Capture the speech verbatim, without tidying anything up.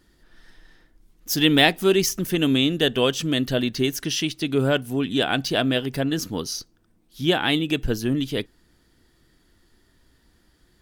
Zu den merkwürdigsten Phänomenen der deutschen Mentalitätsgeschichte gehört wohl ihr Anti-Amerikanismus. Hier einige persönliche